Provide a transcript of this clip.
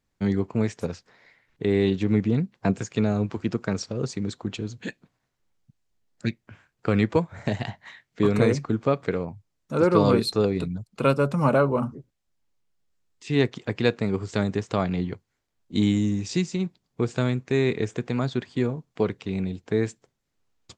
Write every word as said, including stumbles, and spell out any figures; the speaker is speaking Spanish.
Amigo, ¿cómo estás? Eh, yo muy bien. Antes que nada, un poquito cansado, si me escuchas. Uy, con hipo. Pido Ok, una disculpa, pero no te pues todo, bi- preocupes. todo T- bien, ¿no? Trata de tomar agua. Sí, aquí, aquí la tengo, justamente estaba en ello. Y sí, sí, justamente este tema surgió porque en el test